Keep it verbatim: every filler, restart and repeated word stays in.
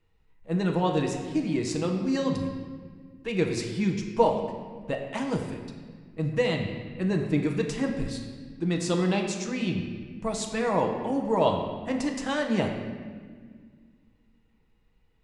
And then of all that is hideous and unwieldy, think of his huge bulk, the elephant. And then, and then think of the Tempest, the Midsummer Night's Dream, Prospero, Oberon, and Titania.